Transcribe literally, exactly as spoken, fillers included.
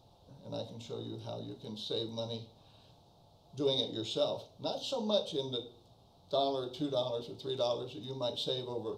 and I can show you how you can save money doing it yourself. Not so much in the dollar, two dollars, or three dollars that you might save over